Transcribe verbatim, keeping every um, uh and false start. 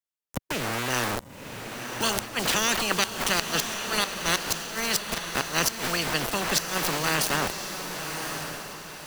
Well, we've been talking about uh, the Sermon on the Mount series. Uh, that's what we've been focused on for the last hour.